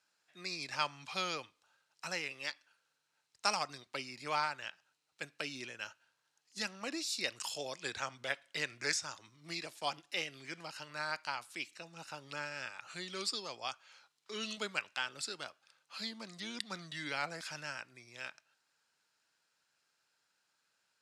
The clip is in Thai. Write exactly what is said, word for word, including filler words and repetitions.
นี่ทำเพิ่มอะไรอย่างเงี้ยตลอดหนึ่งปีที่ว่าเนี่ยเป็นปีเลยนะยังไม่ได้เขียนโค้ดหรือทำแบ็กเอนด์ด้วยซ้ำมีแต่ฟอนต์เอนด์ขึ้นมาข้างหน้ากราฟิกก็มาข้างหน้าเฮ้ยรู้สึกแบบว่าอึ้งไปเหมือนกันรู้สึกแบบเฮ้ยมันยืดมันเยื้ออะไรขนาดนี้